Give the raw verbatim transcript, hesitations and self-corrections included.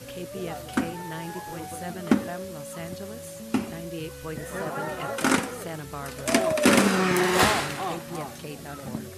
K P F K ninety point seven F M Los Angeles, ninety-eight point seven F M Santa Barbara, and K P F K dot org.